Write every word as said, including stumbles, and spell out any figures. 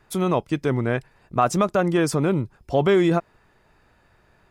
수는 없기 때문에 마지막 단계에서는 법에 의한